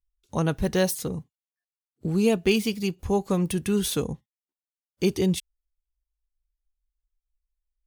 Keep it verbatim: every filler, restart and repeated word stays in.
on a pedestal. We are basically programmed to do so. It ensures